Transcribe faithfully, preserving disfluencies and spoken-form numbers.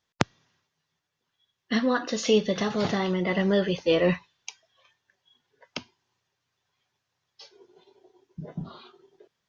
I want to see The Double Diamond at a movie theater.